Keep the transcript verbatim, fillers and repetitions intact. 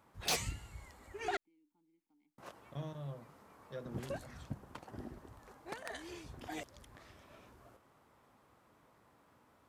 ああ、いやでもいいです。